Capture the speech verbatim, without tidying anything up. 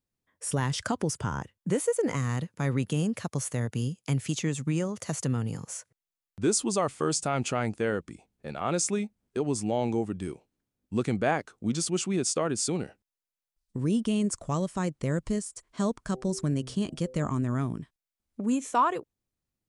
slash couplespod. This is an ad by Regain Couples Therapy and features real testimonials. This was our first time trying therapy, and honestly, it was long overdue. Looking back, we just wish we had started sooner. Regain's qualified therapists help couples when they can't get there on their own. We thought it